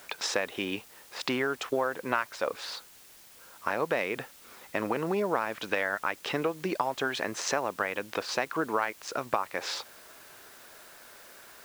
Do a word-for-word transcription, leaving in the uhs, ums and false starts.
said he, steer toward Naxos. I obeyed, and when we arrived there I kindled the altars and celebrated the sacred rites of Bacchus.